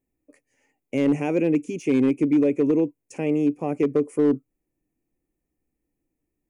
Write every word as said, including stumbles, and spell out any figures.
and have it in a keychain. It could be like a little tiny pocketbook for